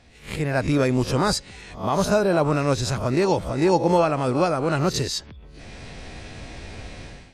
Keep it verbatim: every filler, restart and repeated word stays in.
generativa y mucho más. Vamos a darle las buenas noches a Juan Diego. Juan Diego, ¿cómo va la madrugada? Buenas noches.